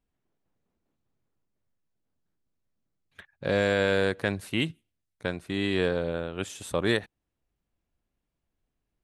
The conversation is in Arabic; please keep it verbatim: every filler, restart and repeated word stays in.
آه كان في كان في آه غش صريح.